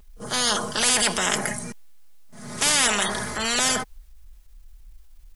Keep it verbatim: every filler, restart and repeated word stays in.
E. Ladybug. M. Monkey.